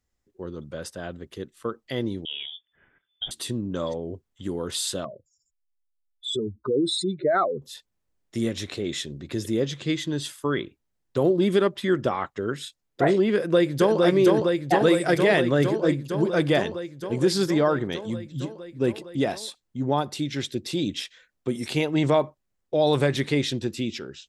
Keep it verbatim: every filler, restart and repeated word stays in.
or the best advocate for anyone is to know yourself. So go seek out the education, because the education is free. Don't leave it up to your doctors. Don't right. leave it like don't like, I mean don't like don't like again like like again like this is the argument. You, you like yes, you want teachers to teach, but you can't leave up all of education to teachers.